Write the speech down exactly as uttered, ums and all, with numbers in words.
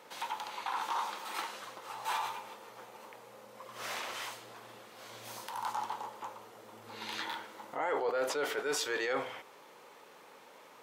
Alright, well that's it for this video.